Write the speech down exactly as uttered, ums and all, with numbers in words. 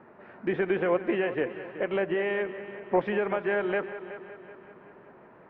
દિવસે દિવસે વધતી જાય છે. એટલે જે પ્રોસિજરમાં જે લેફ્ટ